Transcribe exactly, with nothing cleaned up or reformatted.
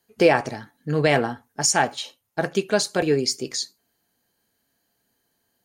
Teatre, novel·la, assaig, articles periodístics.